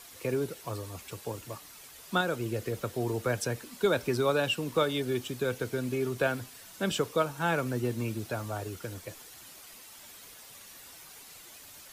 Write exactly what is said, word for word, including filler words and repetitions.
került azonos csoportba. Mára véget ért a Pólópercek. Következő adásunkkal jövő csütörtökön délután, nem sokkal háromnegyed négy után várjuk Önöket.